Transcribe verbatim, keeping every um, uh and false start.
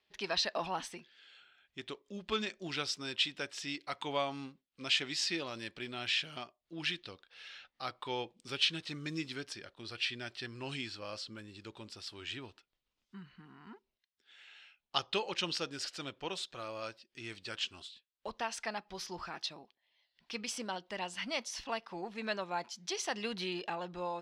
všetky vaše ohlasy. Je to úplne úžasné čítať si, ako vám naše vysielanie prináša úžitok. Ako začínate meniť veci, ako začínate mnohí z vás meniť dokonca svoj život. Uh-huh. A to, o čom sa dnes chceme porozprávať, je vďačnosť. Otázka na poslucháčov. Keby si mal teraz hneď z fleku vymenovať desať ľudí alebo